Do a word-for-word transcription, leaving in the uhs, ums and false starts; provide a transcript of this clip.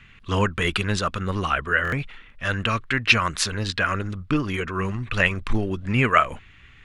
Lord Bacon is up in the library, and Doctor Johnson is down in the billiard room playing pool with Nero.